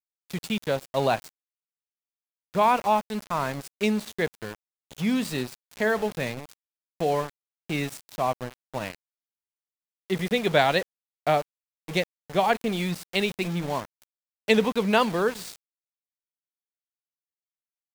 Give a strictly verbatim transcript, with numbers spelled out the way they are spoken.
to teach us a lesson. God oftentimes in Scripture uses terrible things for his sovereign plan. If you think about it, uh, again, God can use anything he wants. In the book of Numbers,